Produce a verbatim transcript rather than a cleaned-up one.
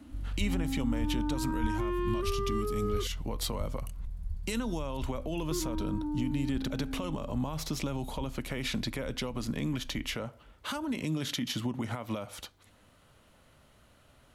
even if your major doesn't really have much to do with English whatsoever. In a world where all of a sudden you needed a diploma or master's level qualification to get a job as an English teacher, how many English teachers would we have left?